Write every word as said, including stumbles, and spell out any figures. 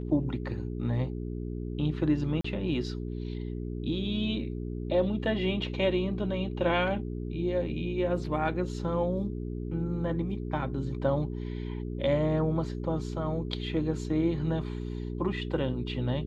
pública, né? Infelizmente é isso. E é muita gente querendo, né, entrar e, e as vagas são, né, limitadas. Então é uma situação que chega a ser, né, frustrante, né?